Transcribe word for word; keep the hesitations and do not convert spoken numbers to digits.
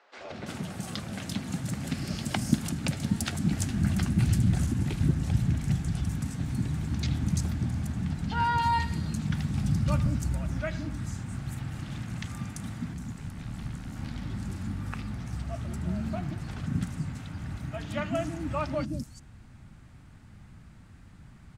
Gentlemen,